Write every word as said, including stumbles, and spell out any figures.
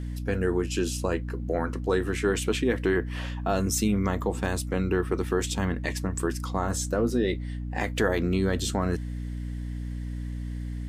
Fassbender was just like born to play for sure, especially after uh, seeing Michael Fassbender for the first time in X-Men First Class. That was a actor I knew I just wanted